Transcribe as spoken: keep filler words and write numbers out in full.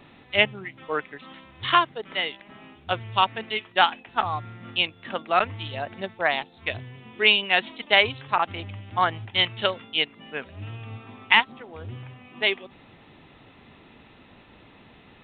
Emery workers. Papa Newt of Papa Newt dot com in Columbia, Nebraska, bringing us today's topic on mental influence. Afterwards, they will